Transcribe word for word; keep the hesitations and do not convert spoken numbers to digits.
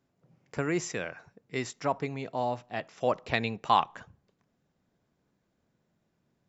Theresia is dropping me off at Fort Canning Park.